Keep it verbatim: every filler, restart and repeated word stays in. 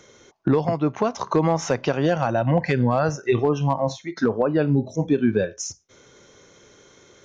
Laurent Depoitre commence sa carrière à la Montcainoise et rejoint ensuite le Royal Moucron Péruwelz.